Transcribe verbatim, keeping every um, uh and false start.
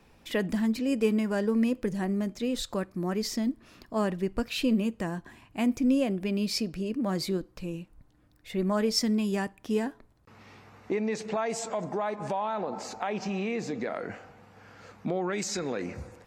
श्रद्धांजलि देने वालों में प्रधानमंत्री स्कॉट मॉरिसन और विपक्षी नेता एंथनी एल्बनीज़ी भी मौजूद थे। श्री मॉरिसन ने याद किया, In this place of great violence eighty years ago, more recently,